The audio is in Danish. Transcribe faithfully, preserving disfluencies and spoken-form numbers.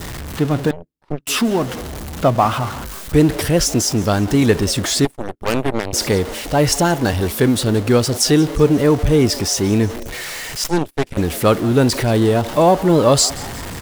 Det var den kultur, der var her. Bent Christensen var en del af det succesfulde Brøndby-mandskab, der i starten af halvfemserne gjorde sig til på den europæiske scene. Siden fik han et flot udlandskarriere og opnåede også